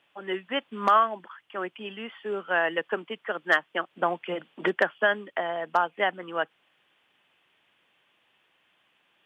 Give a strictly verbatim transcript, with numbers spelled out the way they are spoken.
On a huit membres qui ont été élus sur euh, le comité de coordination, donc euh, deux personnes euh, basées à Maniwaki.